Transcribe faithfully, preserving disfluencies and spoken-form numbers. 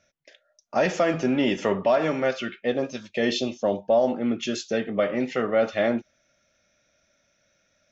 I find the need for biometric identification from palm images taken by infrared hand